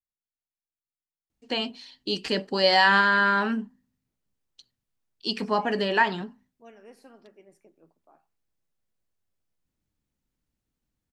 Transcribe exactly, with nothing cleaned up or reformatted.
y que pueda y que pueda perder el año. Bueno, de eso no te tienes que preocupar.